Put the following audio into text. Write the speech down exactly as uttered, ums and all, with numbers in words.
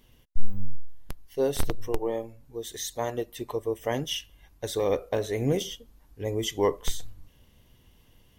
Thus the program was expanded to cover French, as well as English, language works.